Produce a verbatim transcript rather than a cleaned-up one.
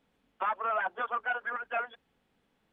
ତାପରେ ରାଜ୍ୟ ସରକାର ଯୋଉଠି ଚାଲିଛି